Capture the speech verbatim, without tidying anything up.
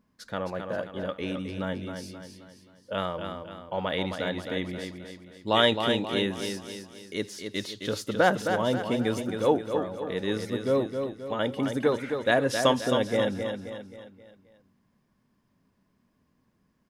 It's kind of like that, you know, eighties, nineties. Um, all my eighties, nineties babies. Lion King is, it's it's just the best. Lion King is the GOAT, bro. It is the GOAT. Lion King's the GOAT. That is something, again,